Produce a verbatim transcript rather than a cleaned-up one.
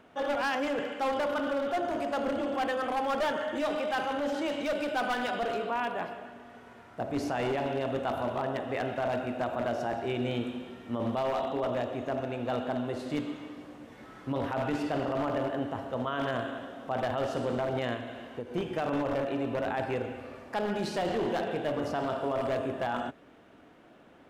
berakhir, tahun depan belum tentu kita berjumpa dengan Ramadan. Yuk kita ke masjid, yuk kita banyak beribadah. Tapi sayangnya betapa banyak di antara kita pada saat ini membawa keluarga kita meninggalkan masjid, menghabiskan Ramadan entah kemana. Padahal sebenarnya ketika Ramadan ini berakhir, kan bisa juga kita bersama keluarga kita